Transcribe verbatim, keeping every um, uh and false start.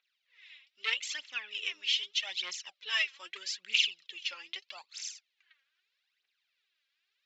Night Safari admission charges apply for those wishing to join the talks.